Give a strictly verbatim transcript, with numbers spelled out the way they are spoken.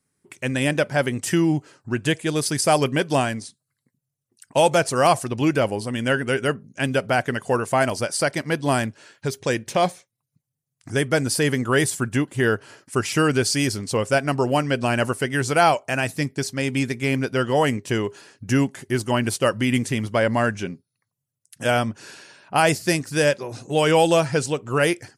and they end up having two ridiculously solid midlines, all bets are off for the Blue Devils. I mean, they're they're, they're end up back in the quarterfinals. That second midline has played tough. They've been the saving grace for Duke here for sure this season. So if that number one midline ever figures it out, and I think this may be the game that they're going to, Duke is going to start beating teams by a margin. Um, I think that Loyola has looked great.